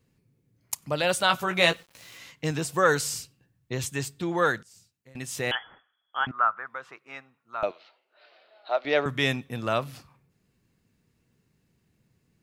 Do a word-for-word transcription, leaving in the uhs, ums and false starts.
But let us not forget, in this verse, is these two words. And it said, in love. Everybody say, in love. Have you ever been in love?